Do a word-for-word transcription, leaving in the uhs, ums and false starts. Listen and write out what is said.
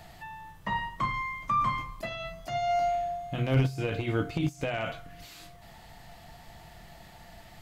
And notice that he repeats that